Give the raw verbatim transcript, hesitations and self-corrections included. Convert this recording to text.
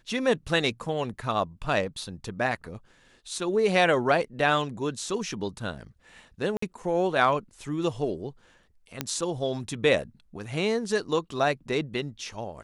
Jim had plenty corn-cob pipes and tobacco, so we had a right-down good sociable time. Then we crawled out through the hole, and so home to bed, with hands that looked like they'd been chawed.